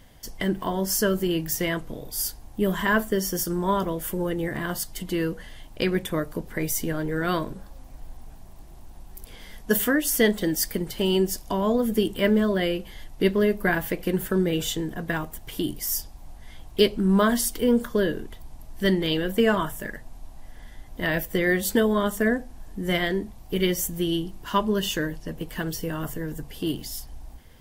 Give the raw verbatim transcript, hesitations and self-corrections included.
and also the examples. You'll have this as a model for when you're asked to do a rhetorical précis on your own. The first sentence contains all of the M L A bibliographic information about the piece. It must include the name of the author. Now, if there is no author, then it is the publisher that becomes the author of the piece.